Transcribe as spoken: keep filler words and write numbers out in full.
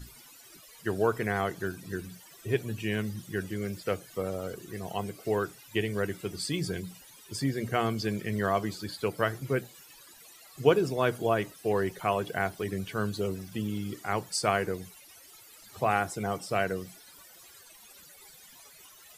you're working out, you're you're hitting the gym, you're doing stuff, uh, you know, on the court, getting ready for the season. The season comes and, and you're obviously still practicing. But what is life like for a college athlete in terms of the outside of class and outside of